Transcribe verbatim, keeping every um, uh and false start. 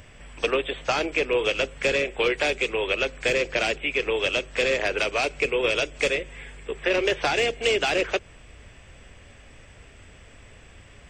बलूचिस्तान के लोग अलग करें, कोयटा के लोग अलग करें, कराची के लोग अलग करें, हैदराबाद के लोग अलग करें, तो फिर हमें सारे अपने इदारे खत्म